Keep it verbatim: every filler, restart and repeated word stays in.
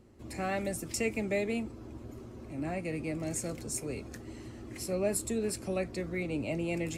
Time is ticking, baby, and I gotta get myself to sleep. So let's do this collective reading. Any energy